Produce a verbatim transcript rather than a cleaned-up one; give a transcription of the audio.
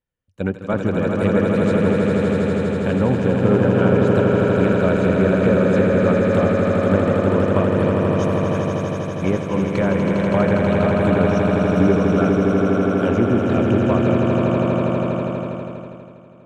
Että nyt väsyneet eivät hän nousee pöydän äärestä, iltaisee vielä kerran sen kattaa ja menee ulos palveluista. Miet on käärinyt paidantaan ylös, lyö on lämpö. Hän sytyttää tupakan.